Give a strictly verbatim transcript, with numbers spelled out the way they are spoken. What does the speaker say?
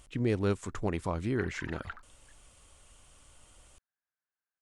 You may live for twenty-five years, you know.